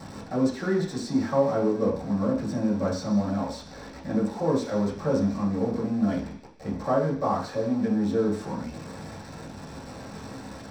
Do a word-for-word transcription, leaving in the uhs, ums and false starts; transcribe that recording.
I was curious to see how I would look when represented by someone else, and of course I was present on the opening night, a private box having been reserved for me.